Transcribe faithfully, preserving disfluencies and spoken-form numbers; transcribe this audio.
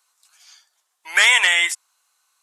mayonnaise